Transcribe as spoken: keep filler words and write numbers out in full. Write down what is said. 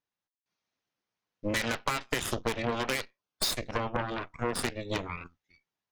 Nella parte superiore si trovano le croci di diamanti.